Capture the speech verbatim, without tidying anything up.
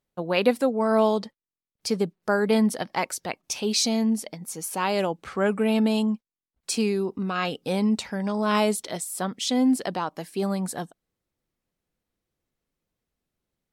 the weight of the world, to the burdens of expectations and societal programming, to my internalized assumptions about the feelings of